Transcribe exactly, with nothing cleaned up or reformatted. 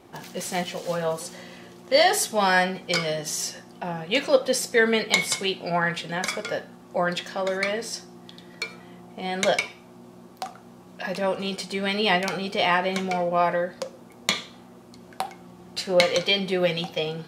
essential oils. This one is uh, eucalyptus, spearmint, and sweet orange, and that's what the orange color is. And look, I don't need to do any, I don't need to add any more water to it. It didn't do anything.